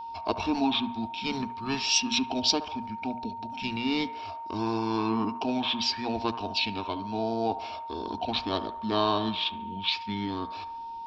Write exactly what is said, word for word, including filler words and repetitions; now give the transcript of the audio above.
Après, moi, je bouquine plus, je consacre du temps pour bouquiner euh, quand je suis en vacances, généralement, euh, quand je vais à la plage ou je vais euh,